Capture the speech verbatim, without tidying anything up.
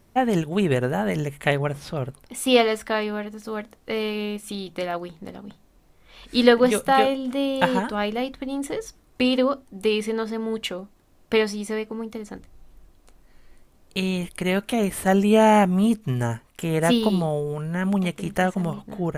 Era del Wii, ¿verdad? Del Skyward Sword. Sí, el Skyward Sword. Eh, sí, de la Wii, de la Wii. Y luego yo, está yo... el de Ajá. Twilight Princess, pero de ese no sé mucho. Pero sí se ve como interesante. Eh, creo que ahí salía Midna, que era sí, como una muñequita como Midna. Oscura.